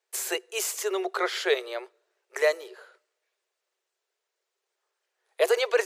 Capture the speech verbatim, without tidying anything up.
це истинным украшением для них. Это не